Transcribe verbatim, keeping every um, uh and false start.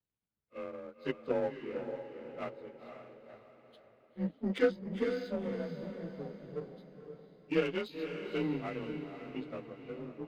uh, TikTok and that's it. Just, just, yeah, just, then I don't know, Instagram.